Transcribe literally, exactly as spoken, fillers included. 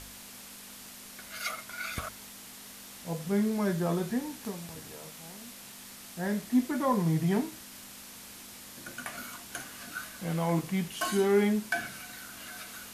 I'll bring my gelatin to my gas on and keep it on medium, and I'll keep stirring